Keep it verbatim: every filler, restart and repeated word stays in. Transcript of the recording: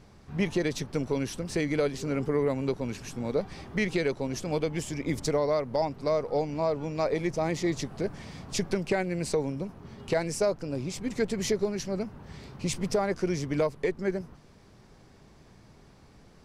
Bir kere çıktım konuştum. Sevgili Ali Çınar'ın programında konuşmuştum o da. Bir kere konuştum. O da bir sürü iftiralar, bantlar, onlar, bunlar, elli tane şey çıktı. Çıktım kendimi savundum. Kendisi hakkında hiçbir kötü bir şey konuşmadım. Hiçbir tane kırıcı bir laf etmedim.